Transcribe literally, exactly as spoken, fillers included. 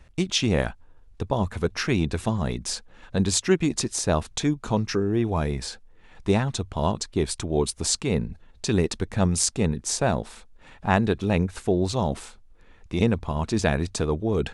Each year, the bark of a tree divides and distributes itself two contrary ways. The outer part gives towards the skin till it becomes skin itself, and at length falls off. The inner part is added to the wood,